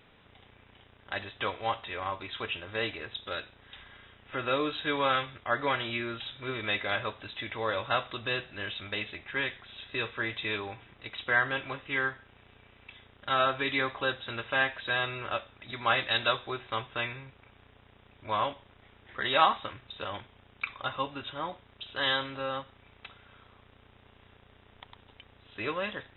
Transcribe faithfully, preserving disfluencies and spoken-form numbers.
I just don't want to. I'll be switching to Vegas, but for those who uh, are going to use Movie Maker, I hope this tutorial helped a bit. There's some basic tricks. Feel free to experiment with your uh, video clips and effects, and uh, you might end up with something, well, pretty awesome. So I hope this helps, and uh, see you later.